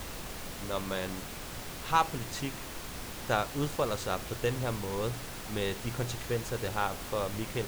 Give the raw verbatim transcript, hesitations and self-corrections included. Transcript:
når man har politik, der udfolder sig på den her måde, med de konsekvenser, det har for Michael